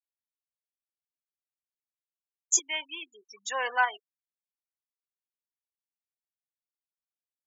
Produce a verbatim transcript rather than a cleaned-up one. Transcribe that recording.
Тебя видеть, Joy Like.